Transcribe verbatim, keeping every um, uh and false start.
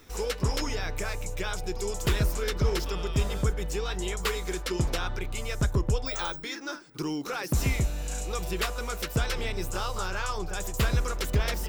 Куплю я, как и каждый тут, влез в игру, чтобы ты не победил, а не выиграть тут. Да, прикинь, я такой подлый, обидно, друг. Прости, но в девятом официальном я не сдал на раунд, официально пропуская все